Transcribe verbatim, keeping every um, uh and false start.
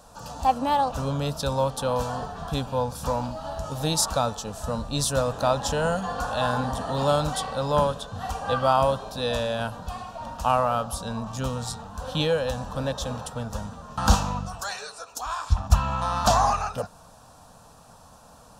Heavy metal. We meet a lot of people from this culture, from Israel culture, and we learned a lot about uh, Arabs and Jews here and connection between them.